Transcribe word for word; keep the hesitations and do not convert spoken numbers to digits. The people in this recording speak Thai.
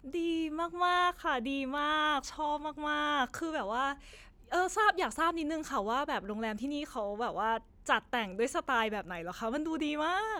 ดีมากๆค่ะดีมากชอบมากๆคือแบบว่าเออทราบอยากทราบนิดนึงค่ะว่าแบบโรงแรมที่นี่เขาแบบว่าจัดแต่งด้วยสไตล์แบบไหนเหรอคะมันดูดีมาก